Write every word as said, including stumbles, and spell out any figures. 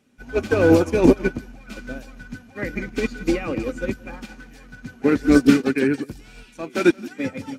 Let's go, let's go, let's go. Okay. Alright, who pushed the alley? Let's say fast. Where's no do? Okay, here's some kind of.